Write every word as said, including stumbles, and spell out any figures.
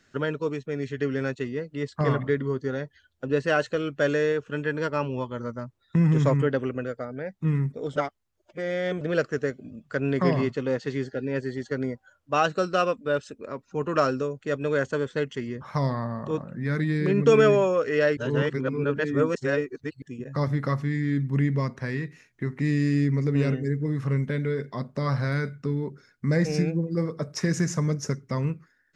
Government को भी इसमें इनिशिएटिव लेना चाहिए कि स्किल हाँ। अपडेट भी होती रहे। अब जैसे आजकल पहले फ्रंट एंड का काम हुआ करता था, हम्म जो हम्म हम्म सॉफ्टवेयर डेवलपमेंट का काम है, हम्म, तो उस पे आदमी लगते थे करने के लिए, हाँ चलो ऐसी चीज करनी है ऐसी चीज करनी है। अब आजकल तो आप वेब फोटो डाल दो कि अपने को ऐसा वेबसाइट चाहिए, तो हाँ यार, ये मिनटों में मतलब ये वो एआई आ जाए, बहुत अपने मतलब अपने ये वो एआई दिखती है। काफी काफी बुरी बात है ये, क्योंकि मतलब यार हम्म। मेरे को भी फ्रंट एंड आता है, तो मैं इस चीज हम्म। को मतलब अच्छे से समझ सकता हूँ।